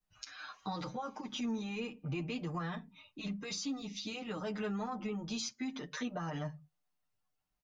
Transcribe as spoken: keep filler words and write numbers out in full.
En droit coutumier des Bédouins, il peut signifier le règlement d'une dispute tribale.